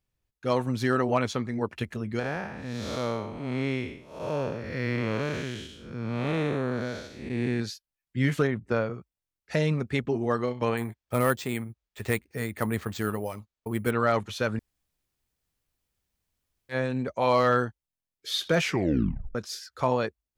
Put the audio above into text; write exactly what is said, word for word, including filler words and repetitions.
go from zero to one if something were particularly good. Is usually the paying the people who are going on our team to take a company from zero to one. We've been around for seven and our special, let's call it